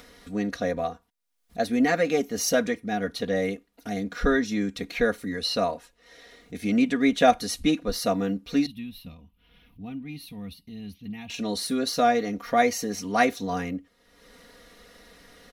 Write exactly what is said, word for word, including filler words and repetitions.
Win Claybaugh. As we navigate this subject matter today, I encourage you to care for yourself. If you need to reach out to speak with someone, please do so. One resource is the National Suicide and Crisis Lifeline.